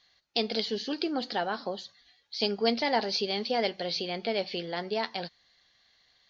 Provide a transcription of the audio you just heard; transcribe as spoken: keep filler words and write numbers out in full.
Entre sus últimos trabajos se encuentra la residencia del presidente de Finlandia, el